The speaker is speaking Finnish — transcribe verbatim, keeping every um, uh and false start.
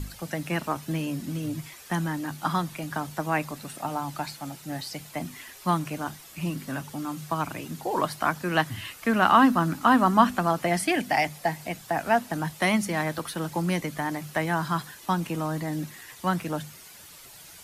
kuten kerrot, niin, niin tämän hankkeen kautta vaikutusala on kasvanut myös sitten vankilahenkilökunnan pariin. Kuulostaa kyllä, kyllä aivan, aivan mahtavalta ja siltä, että, että välttämättä ensiajatuksella, kun mietitään, että jaha, vankiloiden, vankiloista